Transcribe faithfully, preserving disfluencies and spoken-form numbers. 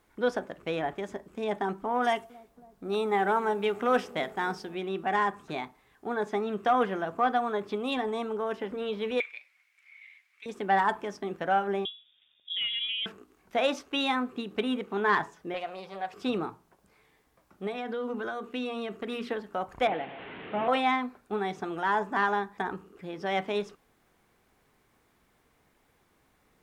Dusa-te pe el, te tam polek, nina Roma bio klošter, tam su bili bratje. Ona sa njim tožila, koda ona činila, ne mogoče s njih živjeti. Tisti bratke su im pravili, tej spijan, ti pridi po nas, mi ga mi že navčimo. Ne je dolgo bilo pijen, je prišel s koktele. To je, ona sam glas dala, tam, kaj zove fejs.